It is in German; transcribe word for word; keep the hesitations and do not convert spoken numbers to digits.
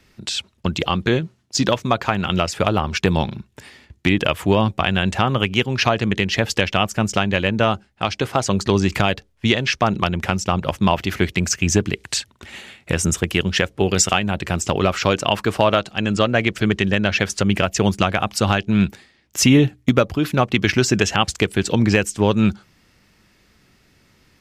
Und die Ampel sieht offenbar keinen Anlass für Alarmstimmung. Bild erfuhr, bei einer internen Regierungsschalte mit den Chefs der Staatskanzleien der Länder herrschte Fassungslosigkeit, wie entspannt man im Kanzleramt offenbar auf die Flüchtlingskrise blickt. Hessens Regierungschef Boris Rhein hatte Kanzler Olaf Scholz aufgefordert, einen Sondergipfel mit den Länderchefs zur Migrationslage abzuhalten. Ziel: überprüfen, ob die Beschlüsse des Herbstgipfels umgesetzt wurden